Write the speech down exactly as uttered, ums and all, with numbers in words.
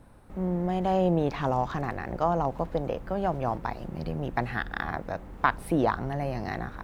ไม่ได้มีทะเลาะขนาดนั้นก็เราก็เป็นเด็กก็ยอมๆไปไม่ได้มีปัญหาแบบปากเสียงอะไรอย่างนั้นนะคะ